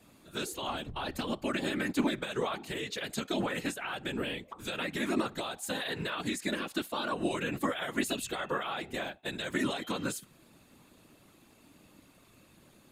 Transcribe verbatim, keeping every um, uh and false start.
This slide, I teleported him into a bedrock cage and took away his admin rank. Then I gave him a god set, and now he's gonna have to fight a warden for every subscriber I get and every like on this